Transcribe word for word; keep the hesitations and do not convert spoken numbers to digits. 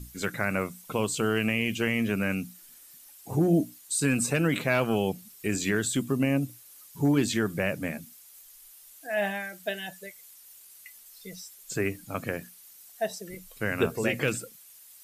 These are kind of closer in age range. And then who, since Henry Cavill is your Superman, who is your Batman? Uh, Ben Affleck. Just See, okay. Has to be. Fair enough. Because